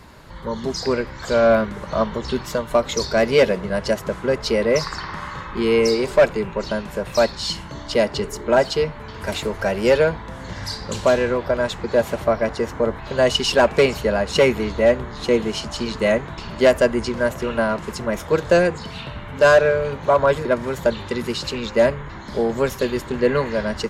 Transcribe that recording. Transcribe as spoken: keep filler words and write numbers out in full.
Mă bucur că am putut să-mi fac și o carieră din această plăcere. E, e foarte important să faci ceea ce îți place, ca și o carieră. Îmi pare rău că n-aș putea să fac acest sport când aș ieși la pensie la șaizeci de ani, șaizeci și cinci de ani. Viața de gimnast e una puțin mai scurtă, dar am ajuns la vârsta de treizeci și cinci de ani, o vârstă destul de lungă în acest